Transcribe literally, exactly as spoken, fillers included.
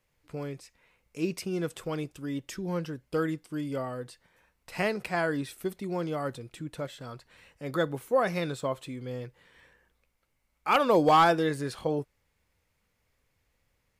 points, eighteen of twenty-three, two hundred thirty-three yards, ten carries, fifty-one yards, and two touchdowns. And Greg, before I hand this off to you, man, I don't know why there's this whole